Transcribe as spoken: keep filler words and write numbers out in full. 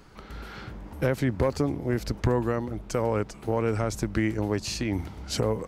Every button we have to program and tell it what it has to be in which scene. So